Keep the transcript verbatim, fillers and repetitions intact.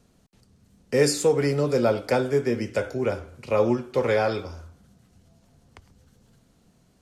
Es sobrino del alcalde de Vitacura, Raúl Torrealba.